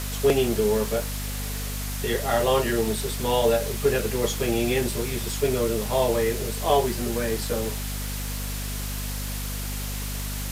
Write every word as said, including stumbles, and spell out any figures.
swinging door, but there, our laundry room was so small that we couldn't have the door swinging in, so we used to swing over to the hallway, and it was always in the way. So